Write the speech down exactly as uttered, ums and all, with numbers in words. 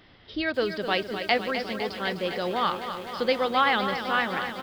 hear those devices every single time they go off. So they rely on this siren.